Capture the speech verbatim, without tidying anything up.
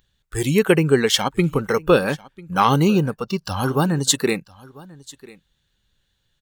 பெரிய கடைகள்ல ஷாப்பிங் பண்றப்ப நானே என்னை பத்தி தாழ்வா நினைச்சுக்கிறேன் தாழ்வா நினைச்சுக்கிறேன்